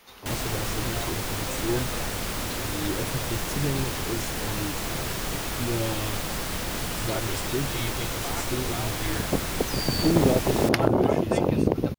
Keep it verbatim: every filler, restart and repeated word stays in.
Straße, da hast du wirklich so 'ne Position, die öffentlich zugänglich ist und nur sozusagen das Bild, das System irgendwie unglaublich romantisch ist.